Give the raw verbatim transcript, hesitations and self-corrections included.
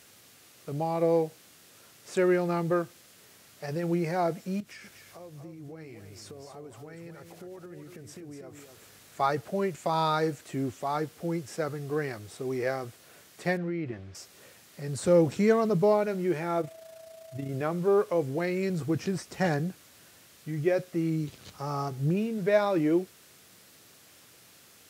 the model, serial number, and then we have each of the weigh-ins. So I was weighing a quarter, and you can see we have five point five to five point seven grams. So we have ten read-ins. And so here on the bottom you have the number of weigh-ins, which is ten. You get the uh, mean value,